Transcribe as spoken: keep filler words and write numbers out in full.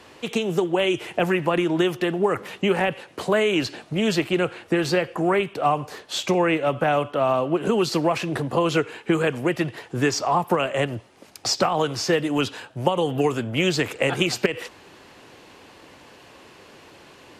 Making the way everybody lived and worked. You had plays, music. You know, there's that great um, story about uh, who was the Russian composer who had written this opera, and Stalin said it was muddled more than music, and he spent